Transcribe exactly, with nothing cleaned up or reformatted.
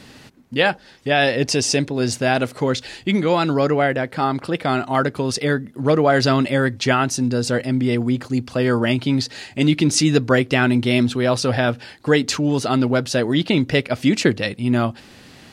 Yeah, yeah, it's as simple as that, of course. You can go on rotowire dot com, click on articles. Eric, RotoWire's own Eric Johnson does our N B A weekly player rankings, and you can see the breakdown in games. We also have great tools on the website where you can pick a future date, you know.